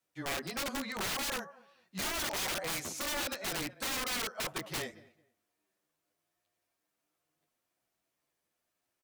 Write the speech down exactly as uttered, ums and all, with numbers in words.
you are. You know who you are? You are a son and a daughter of the King.